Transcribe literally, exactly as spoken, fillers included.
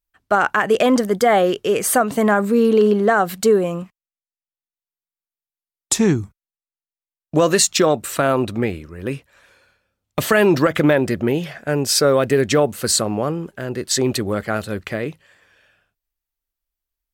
but at the end of the day, it's something I really love doing. Two. Well, this job found me, really. A friend recommended me, and so I did a job for someone, and it seemed to work out okay.